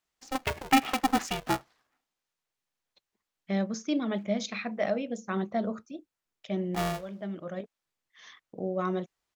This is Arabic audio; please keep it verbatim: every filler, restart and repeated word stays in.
دي حاجة بسيطة. آآ بُصّي ما عملتهاش لحد أوي، بس عملتها لأختي، كان والدة من قريب وعملت